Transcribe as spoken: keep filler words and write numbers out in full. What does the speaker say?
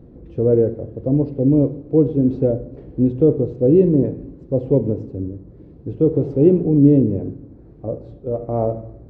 человека, потому что мы пользуемся не столько своими способностями, не столько своим умением, а, а